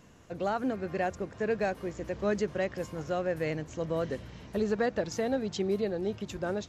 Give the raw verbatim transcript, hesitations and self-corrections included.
glavnog gradskog trga koji se također prekrasno zove Venac slobode. Elizabeta Arsenović i Mirjana Nikić u današnjem